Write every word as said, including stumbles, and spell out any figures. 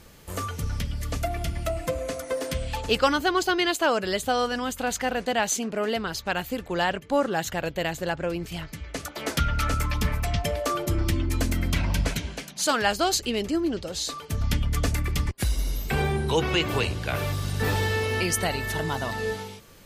Y conocemos también hasta ahora el estado de nuestras carreteras sin problemas para circular por las carreteras de la provincia. Son las dos y veintiún minutos. COPE Cuenca. Estar informado.